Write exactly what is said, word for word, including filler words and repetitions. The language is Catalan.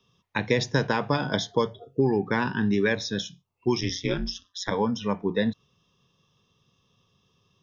Aquesta tapa es pot col·locar en diverses posicions segons la potència.